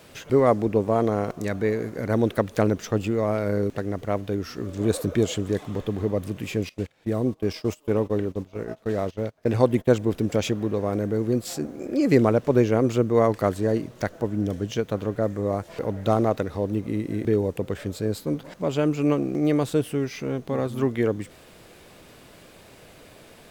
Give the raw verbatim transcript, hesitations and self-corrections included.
Była budowana, jakby remont kapitalny przychodził tak naprawdę już w dwudziestym pierwszym wieku, bo to był chyba dwa tysiące piąty, szósty rok, o ile dobrze kojarzę. Ten chodnik też był w tym czasie budowany, był, więc nie wiem, ale podejrzewam, że była okazja i tak powinno być, że ta droga była oddana, ten chodnik i, i było to poświęcenie. Stąd uważałem, że no, nie ma sensu już po raz drugi robić.